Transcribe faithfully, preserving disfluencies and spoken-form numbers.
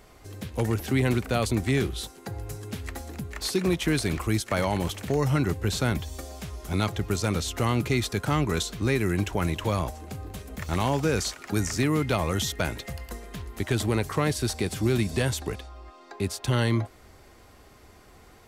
over three hundred thousand views. Signatures increased by almost four hundred percent, enough to present a strong case to Congress later in twenty twelve. And all this with zero dollars spent. Because when a crisis gets really desperate, it's time